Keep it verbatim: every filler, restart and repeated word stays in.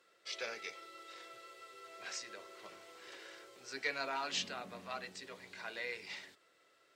Steige. Lass sie doch kommen. Unser Generalstab erwartet sie doch in Calais.